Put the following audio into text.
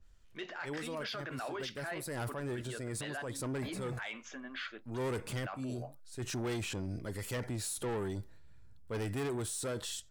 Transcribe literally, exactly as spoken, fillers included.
Mit akribischer Genauigkeit jeden einzelnen Schritt wrote a campy situation, like a campy story, but they did it with such